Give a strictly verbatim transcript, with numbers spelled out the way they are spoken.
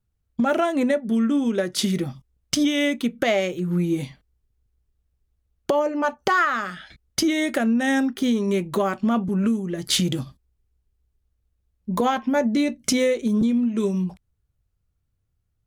ma rangine bulu lacido tye ki pee i wiye pol matar tye ka nen ki inge got ma bulu lacido got madit tye inyim lum.